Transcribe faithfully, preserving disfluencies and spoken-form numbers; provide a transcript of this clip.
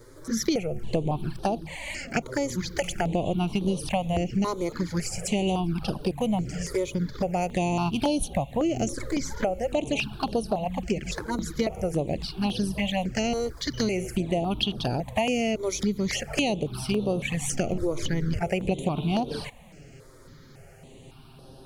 zwierząt domowych, tak? Apka jest użyteczna, bo ona z jednej strony nam jako właścicielom czy opiekunom tych zwierząt pomaga i daje spokój, a z drugiej strony bardzo szybko pozwala po pierwsze nam zdiagnozować nasze zwierzęta, czy to jest wideo, czy czat. Daje możliwość szybkiej adopcji, bo już jest sto ogłoszeń na tej platformie.